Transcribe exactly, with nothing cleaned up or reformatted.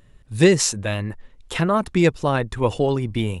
This, then, cannot be applied to a holy being.